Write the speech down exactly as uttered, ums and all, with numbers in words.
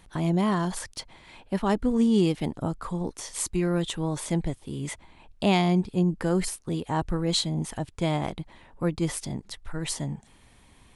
I am asked if I believe in occult spiritual sympathies and in ghostly apparitions of dead or distant persons.